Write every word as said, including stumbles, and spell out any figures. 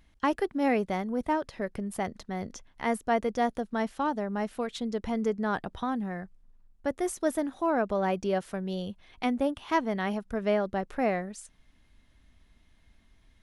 I could marry then without her consentment, as by the death of my father my fortune depended not upon her. But this was an horrible idea for me, and thank heaven I have prevailed by prayers.